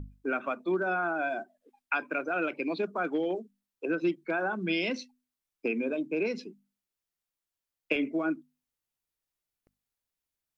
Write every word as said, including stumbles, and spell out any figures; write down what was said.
la factura atrasada, la que no se pagó, es decir, cada mes genera intereses. En cuanto